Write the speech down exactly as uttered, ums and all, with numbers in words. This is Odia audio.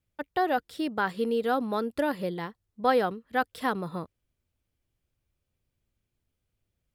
ତଟରକ୍ଷୀ ବାହିନୀର ମନ୍ତ୍ର ହେଲା ବୟମ୍ ରକ୍ଷାମଃ ।